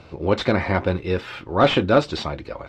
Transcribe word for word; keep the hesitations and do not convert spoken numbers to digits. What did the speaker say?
what's going to happen if Russia does decide to go in?